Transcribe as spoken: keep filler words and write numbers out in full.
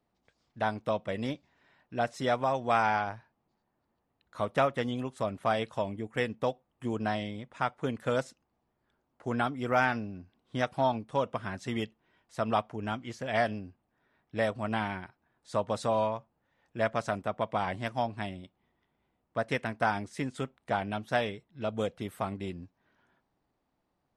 ดังต่อไปนี้รัสเซียเว้าว่าเขาเจ้าจะยิงลูกศรไฟของยูเครนตกอยู่ในภาคพื้นเคิร์สผู้นำอิหร่านเรียกร้องโทษประหารชีวิตสำหรับผู้นำอิสราเอลและหัวหน้าสปสและพระสันตะปาปาเรียกร้องให้ประเทศต่างๆสิ้นสุดการนำใช้ระเบิดที่ฝังดิน